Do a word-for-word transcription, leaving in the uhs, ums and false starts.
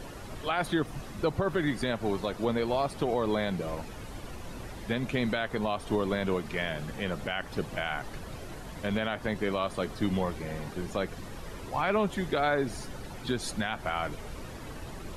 last year, the perfect example was like when they lost to Orlando, then came back and lost to Orlando again in a back-to-back. And then I think they lost like two more games. It's like, why don't you guys just snap out of it?